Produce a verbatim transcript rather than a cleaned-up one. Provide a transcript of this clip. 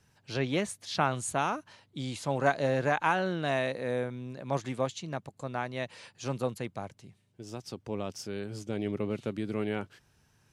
że jest szansa i są re- realne y, możliwości na pokonanie rządzącej partii. Za co Polacy, zdaniem Roberta Biedronia,